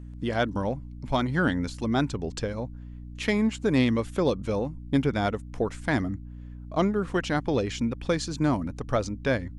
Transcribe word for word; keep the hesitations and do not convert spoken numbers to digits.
The admiral, upon hearing this lamentable tale, changed the name of Philippeville into that of Port Famine, under which appellation the place is known at the present day.